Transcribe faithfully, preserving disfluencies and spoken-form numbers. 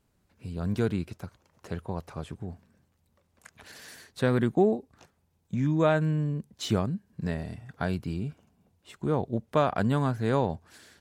연결이 이렇게 딱 될 것 같아가지고. 자, 그리고 유한지연 네 아이디시고요. 오빠 안녕하세요.